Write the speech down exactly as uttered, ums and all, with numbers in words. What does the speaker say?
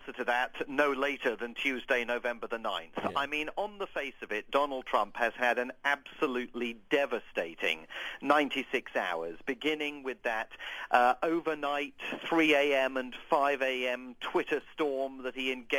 to that no later than Tuesday, November the ninth. Yeah. I mean, on the face of it, Donald Trump has had an absolutely devastating ninety-six hours, beginning with that uh, overnight three a.m. and five a.m. Twitter storm that he engaged